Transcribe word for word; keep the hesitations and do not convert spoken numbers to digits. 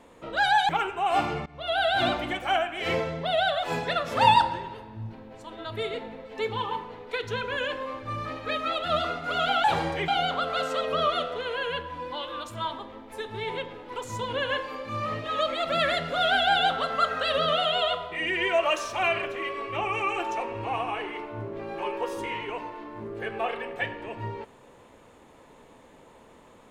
Calma! Di che temi? Che non so! Son la vittima che geme che non ho ti ho salvate alla strazia di rossore la mia vita abbatterò io lasciarti no giammai non possio che m'ar l'intento